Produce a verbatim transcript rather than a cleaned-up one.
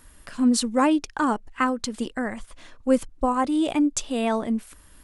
comes right up out of the earth with body and tail and